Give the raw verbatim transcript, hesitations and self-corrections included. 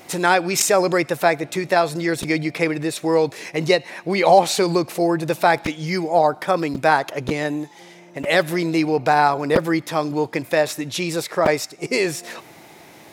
Tonight, we celebrate the fact that two thousand years ago you came into this world, and yet we also look forward to the fact that you are coming back again, and every knee will bow and every tongue will confess that Jesus Christ is